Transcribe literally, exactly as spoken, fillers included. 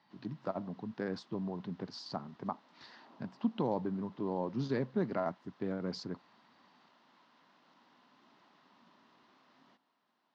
utilizzarlo in un contesto molto interessante. Ma innanzitutto benvenuto Giuseppe, grazie per essere